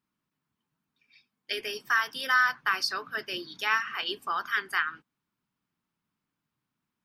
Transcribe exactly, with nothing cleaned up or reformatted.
你哋快啲啦!大嫂佢哋而家喺火炭站